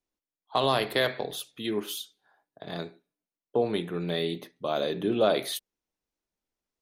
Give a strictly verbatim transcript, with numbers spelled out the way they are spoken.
I like apples, pears and pomegranate, but I do like